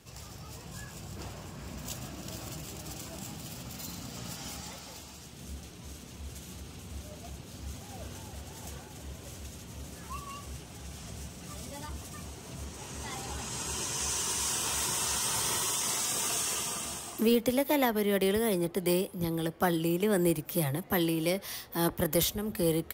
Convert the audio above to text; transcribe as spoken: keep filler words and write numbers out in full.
വീട്ടിലെ കലാപരിപാടികൾ കഴിഞ്ഞിട്ട് ദേ ഞങ്ങൾ പള്ളിയിൽ വന്നിരിക്കുകയാണ്. പള്ളിയിൽ പ്രദക്ഷിണം കയറി